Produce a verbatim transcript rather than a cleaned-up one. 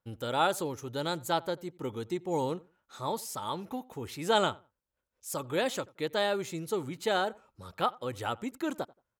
अंतराळ संशोधनांत जाता ती प्रगती पळोवन हांव सामको खोशी जालां. सगळ्या शक्यतायांविशींचो विचार म्हाका अजापीत करता.